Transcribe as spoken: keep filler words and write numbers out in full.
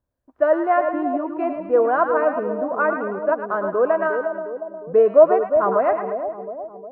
चल्ल्यात ही युकेत देवळां भायर हिंदू आड हिंसक आंदोलनां बेगोबेग थांबयात.